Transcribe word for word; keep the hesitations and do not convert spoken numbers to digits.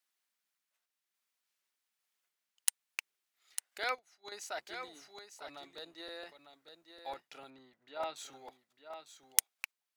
Keu fue sakili konambendie otrani biansuo.